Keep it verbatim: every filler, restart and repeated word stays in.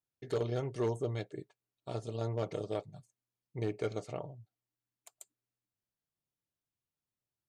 Oedolion Bro Fy Mebyd a ddylanwadodd arnaf, nid yr athrawon.